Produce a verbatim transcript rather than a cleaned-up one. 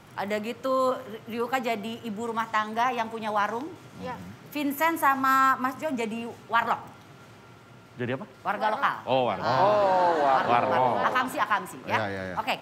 Ada gitu, Ryuka jadi ibu rumah tangga yang punya warung. Ya. Vincent sama Mas John jadi warlock. Jadi apa? Warga lokal. Oh, warga. Oh, warlock. Akamsi, akamsi ya. Ya, ya, ya. Oke.